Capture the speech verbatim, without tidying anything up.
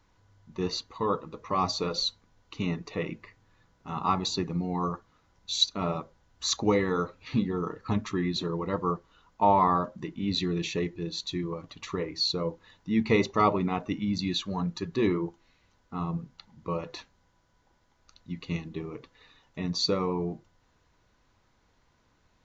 this part of the process can take. Uh, obviously, the more uh, square your countries or whatever are, the easier the shape is to uh, to trace. So the U K is probably not the easiest one to do, um, but you can do it. And so